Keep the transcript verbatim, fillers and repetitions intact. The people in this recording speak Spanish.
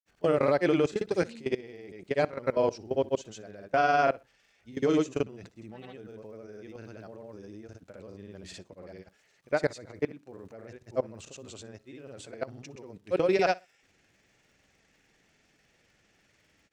Bueno, Raquel, lo cierto es que, que han renovado sus votos en el altar y hoy son un testimonio del poder de Dios, del amor de Dios, del perdón y de la misericordia. Gracias, Raquel, por haber estado con nosotros en este día. Nos alegramos mucho con tu historia.